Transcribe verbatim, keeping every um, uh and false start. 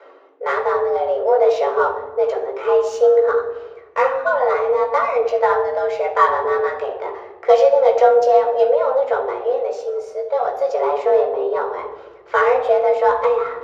拿到那个礼物的时候那种的开心哈。而后来呢，当然知道那都是爸爸妈妈给的，可是那个中间也没有那种埋怨的心思，对我自己来说也没有哎，反而觉得说，哎呀，